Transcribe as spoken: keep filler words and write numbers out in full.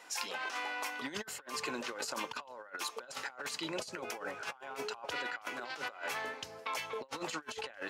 skiing. You and your friends can enjoy some of Colorado's best powder skiing and snowboarding high on top of the Continental Divide. Loveland's Ridge Cat is